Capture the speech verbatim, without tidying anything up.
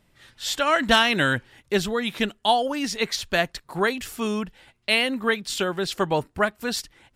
Star Diner is where you can always expect great food and great service for both breakfast